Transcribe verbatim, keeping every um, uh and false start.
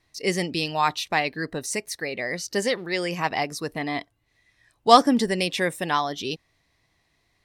isn't being watched by a group of sixth graders, does it really have eggs within it? Welcome to the Nature of Phenology.